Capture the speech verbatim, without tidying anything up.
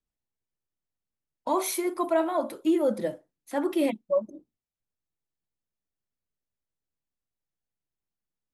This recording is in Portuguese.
Oxi, comprava outro. E outra, sabe o que revolta?